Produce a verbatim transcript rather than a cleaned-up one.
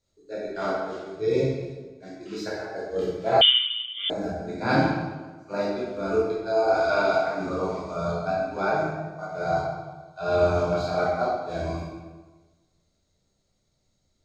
dari tahap P P B nanti bisa kategorikan dan ringan. Setelah itu baru kita uh, akan dorong uh, bantuan kepada uh, masyarakat yang